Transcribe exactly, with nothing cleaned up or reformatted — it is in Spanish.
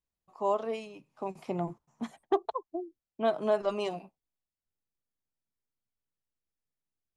corre y como que no. No, no es lo mío.